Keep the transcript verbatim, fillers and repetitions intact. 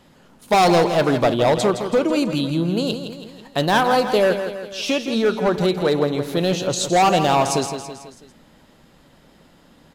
follow everybody else, or could we be unique? And that right there should be your core takeaway when you finish a SWOT analysis.